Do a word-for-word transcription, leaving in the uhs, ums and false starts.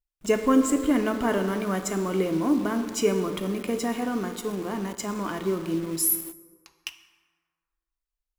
Japuonj Cyprian noparonwa ni wacham olemo bang' chiemo to nikech ahero machunga nachamo ariyo gi nus.